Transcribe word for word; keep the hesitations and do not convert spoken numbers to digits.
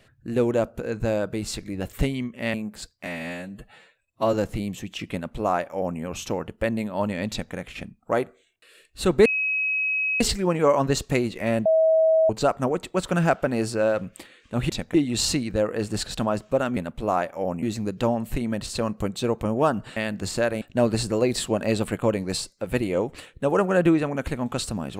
load up the basically the theme links and other themes which you can apply on your store depending on your internet connection, right? So basically when you are on this page and what's up now, what, what's going to happen is um, now here you see there is this customized button you can apply on using the Dawn theme eighty-seven point zero point one and the setting. Now this is the latest one as of recording this uh, video. Now what I'm going to do is I'm going to click on customize,